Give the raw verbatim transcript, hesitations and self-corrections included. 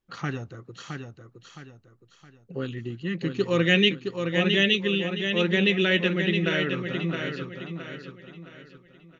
खा जाता है, कुछ खा जाता है, कुछ खा जाता है, कुछ खा जाता है वो एलईडी की, क्योंकि organic organic organic light emitting diode होता है।